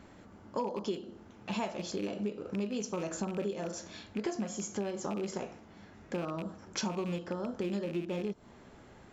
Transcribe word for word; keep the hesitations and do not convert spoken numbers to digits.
oh okay I have actually, like maybe it's for like somebody else, because my sister is always like the troublemaker, the, you know, the rebellious